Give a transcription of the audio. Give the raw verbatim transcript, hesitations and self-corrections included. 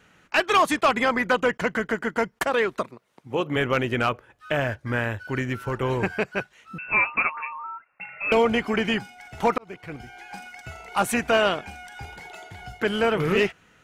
इधरों असीं तुहाडीआं उम्मीदां ते खरे उतरन। बहुत मेहरबानी जनाब। ए मैं कुड़ी दी फोटो नहीं कुड़ी दी फोटो देखण दी, असीं तां पिलर वेख